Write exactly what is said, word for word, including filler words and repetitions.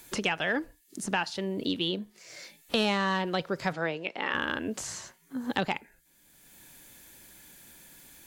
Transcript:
together, Sebastian and Evie, and like recovering and okay.